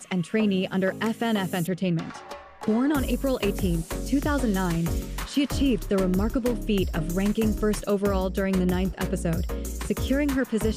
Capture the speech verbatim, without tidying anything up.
and trainee under F N F Entertainment. Born on April eighteenth, two thousand nine, she achieved the remarkable feat of ranking first overall during the ninth episode, securing her position